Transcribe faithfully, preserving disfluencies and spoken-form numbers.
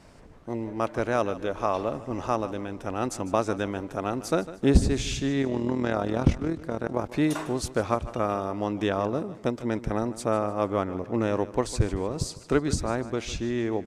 în materială de hală, în hală de mentenanță, în bază de mentenanță. Este și un nume a Iașiului care va fi pus pe harta mondială pentru mentenanța avioanelor. Un aeroport serios trebuie să aibă și o